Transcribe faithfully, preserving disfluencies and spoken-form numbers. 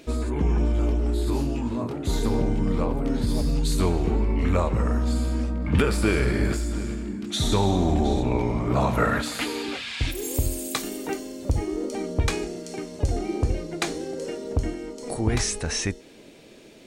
Soul lovers, soul lovers, soul lovers. This is Soul Lovers. Questa settimana